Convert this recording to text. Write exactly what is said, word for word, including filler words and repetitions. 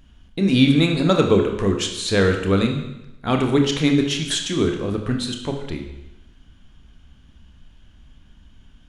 In the evening another boat approached Sarah's dwelling, out of which came the chief steward of the prince's property.